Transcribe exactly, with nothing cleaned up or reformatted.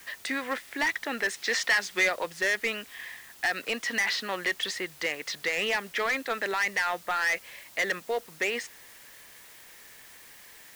to reflect on this just as we are observing um, International Literacy Day today. I'm joined on the line now by Limpopo-based